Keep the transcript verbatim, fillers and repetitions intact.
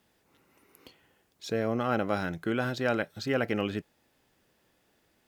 Se on aina vähän. Kyllähän siellä, sielläkin olisi